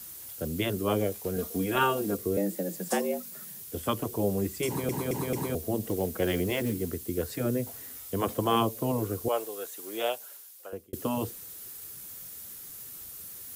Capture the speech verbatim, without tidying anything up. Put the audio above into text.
también lo haga con el cuidado y la prudencia necesaria. Nosotros como municipio, junto con Carabineros y investigaciones, hemos tomado todos los resguardos de seguridad para que todos